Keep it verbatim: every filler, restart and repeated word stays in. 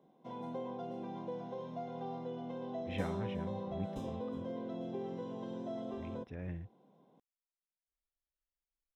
Já, já, muito bom, cara. Realmente é.